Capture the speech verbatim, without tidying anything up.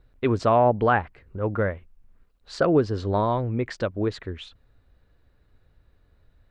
It was all black, no gray. So was his long, mixed-up whiskers.